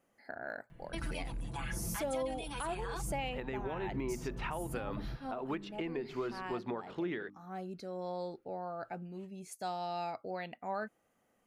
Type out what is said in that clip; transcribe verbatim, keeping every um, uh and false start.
her orphan. So I would say and they wanted me to tell them uh, which image was was more like clear. An idol or a movie star or an art